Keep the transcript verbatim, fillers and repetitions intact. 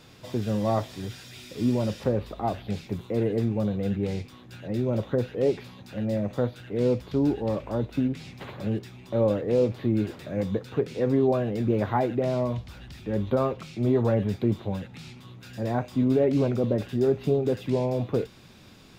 and rosters. You want to press options to edit everyone in the N B A, and you want to press X and then press L two or R T and, or L T and put everyone in the N B A height down, their dunk, mid-range, and three-point. And after you do that, you want to go back to your team that you own, put